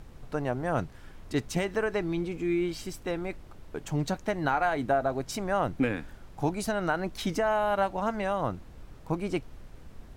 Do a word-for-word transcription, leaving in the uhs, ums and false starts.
어떠냐면 이제 제대로 된 민주주의 시스템이 정착된 나라이다라고 치면 네. 거기서는 나는 기자라고 하면 거기 이제